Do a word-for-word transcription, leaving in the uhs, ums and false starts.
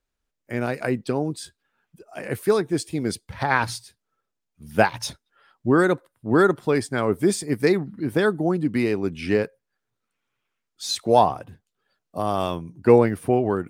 And I, I don't, I feel like this team is past that. We're at a, we're at a place now. If this, if they, if they're going to be a legit squad um, going forward,